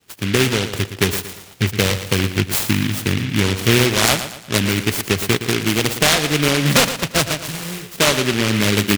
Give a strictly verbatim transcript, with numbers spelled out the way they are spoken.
The label picked this as their favorite season. You'll hear why when they discuss it, but we're going to start with an old, start with an old melody.